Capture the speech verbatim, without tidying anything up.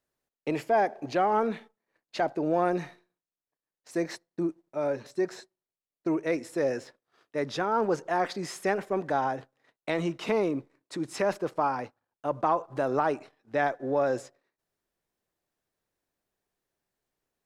In fact, John chapter one, six through, uh, six through eight says that John was actually sent from God, and he came to testify about the light that was